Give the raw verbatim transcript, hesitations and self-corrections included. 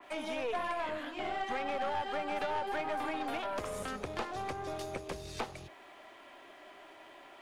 Yeah, bring it on, bring it on, bring a remix.